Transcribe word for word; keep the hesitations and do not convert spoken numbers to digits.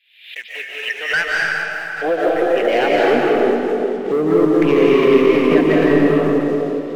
Pueblo que te ama, pueblo que te ama.